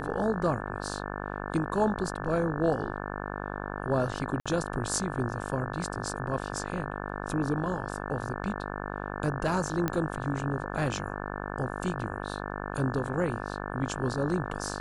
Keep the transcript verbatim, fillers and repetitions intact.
of all darkness, encompassed by a wall, while he could just perceive in the far distance above his head, through the mouth of the pit, a dazzling confusion of azure, of figures, and of rays, which was Olympus.